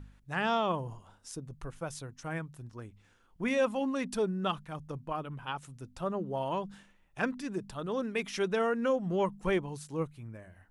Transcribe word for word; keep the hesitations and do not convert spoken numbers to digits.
"Now," said the professor triumphantly, "we have only to knock out the bottom half of the tunnel wall, empty the tunnel, and make sure there are no more Quabos lurking there."